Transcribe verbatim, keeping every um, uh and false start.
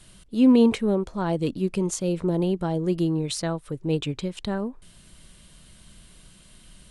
You mean to imply that you can save money by leaguing yourself with Major Tifto?